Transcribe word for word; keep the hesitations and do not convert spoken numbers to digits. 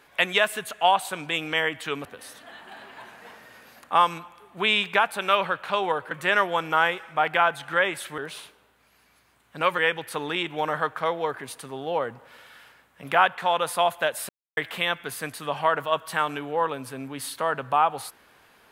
And yes, it's awesome being married to a Methodist. Um, we got to know her coworker dinner one night by God's grace, and over able to lead one of her coworkers to the Lord. And God called us off that seminary campus into the heart of uptown New Orleans, and we started a Bible study.